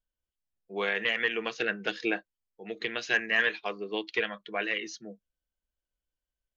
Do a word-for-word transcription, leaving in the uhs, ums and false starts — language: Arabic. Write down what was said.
ونعمل له مثلا دخله، وممكن مثلا نعمل حظاظات كده مكتوب عليها اسمه.